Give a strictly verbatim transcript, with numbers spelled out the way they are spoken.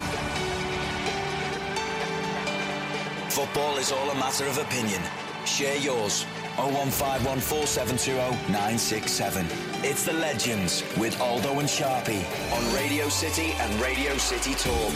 Football is all a matter of opinion. Share yours. oh one five one, four seven two oh, nine six seven. It's The Legends with Aldo and Sharpie on Radio City and Radio City Talk.